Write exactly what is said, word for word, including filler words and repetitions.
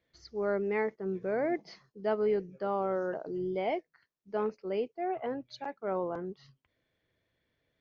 were Merton Bird, W. Dorr Legge, Don Slater and Chuck Rowland.